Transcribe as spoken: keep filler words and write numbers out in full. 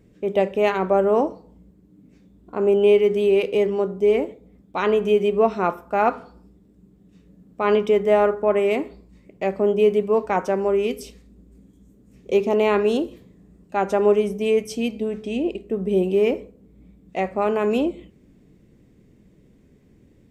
এটাকে আবারও আমি নেড়ে দিয়ে এর মধ্যে পানি দিয়ে দিব হাফ কাপ। পানিতে দেওয়ার পরে এখন দিয়ে দিব কাঁচামরিচ। এখানে আমি কাঁচামরিচ দিয়েছি দুইটি, একটু ভেঙে। এখন আমি